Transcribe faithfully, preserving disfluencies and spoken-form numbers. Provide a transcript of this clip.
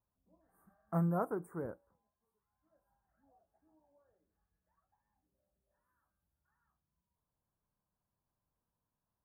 Another trip.